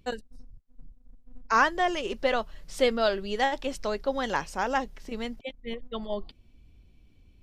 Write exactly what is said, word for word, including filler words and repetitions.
Ándale, y- pero se me olvida que estoy como en la sala, ¿sí me entiendes? Como